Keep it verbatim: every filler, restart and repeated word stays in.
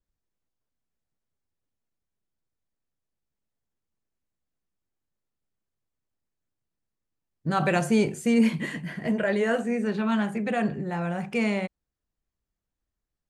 No, pero sí, sí, en realidad sí se llaman así, pero la verdad es que